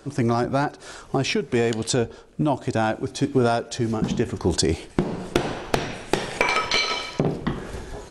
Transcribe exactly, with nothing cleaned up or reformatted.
something like that, I should be able to knock it out with too, without too much difficulty.